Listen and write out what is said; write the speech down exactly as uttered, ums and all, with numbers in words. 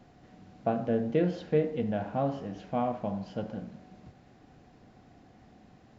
but the deal's fate in the House is far from certain